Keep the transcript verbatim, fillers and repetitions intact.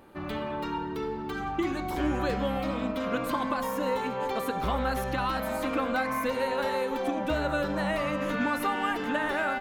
Il le trouvait bon, le temps passé, dans cette grande mascarade, ce cycle en accéléré, où tout devenait moins en moins clair.